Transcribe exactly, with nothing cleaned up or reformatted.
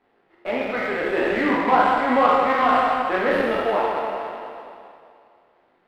Any preacher that says, you must, you must, you must, they're missing the point.